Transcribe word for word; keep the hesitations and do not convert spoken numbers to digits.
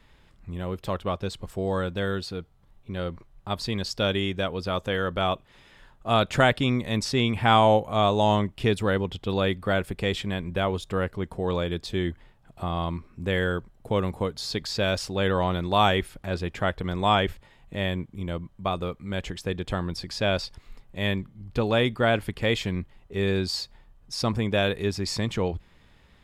You know, we've talked about this before. There's a, you know, I've seen a study that was out there about uh, tracking and seeing how uh, long kids were able to delay gratification, and that was directly correlated to um, their quote-unquote success later on in life as they tracked them in life, and, you know, by the metrics they determined success. And delayed gratification is something that is essential.